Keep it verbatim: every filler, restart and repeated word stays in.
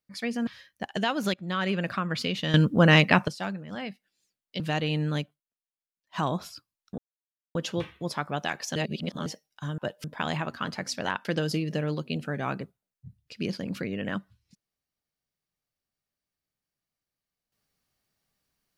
x-rays on that. That was like not even a conversation when I got this dog in my life. In vetting like health, which we'll we'll talk about that because we can get loans, um, but we'll probably have a context for that. For those of you that are looking for a dog, it could be a thing for you to know.